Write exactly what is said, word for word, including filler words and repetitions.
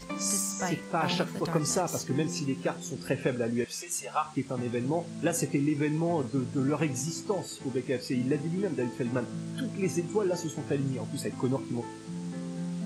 C'est pas à chaque fois comme ça, parce que même si les cartes sont très faibles à l'U F C, c'est rare qu'il y ait un événement. Là, c'était l'événement de, de leur existence au B K F C. Il l'a dit lui-même, David Feldman. Toutes les étoiles, là, se sont alignées. En plus, avec Conor qui monte